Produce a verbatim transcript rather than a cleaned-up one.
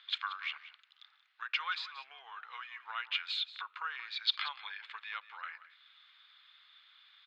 Version. Rejoice in the Lord, O ye righteous, for praise is comely for the upright.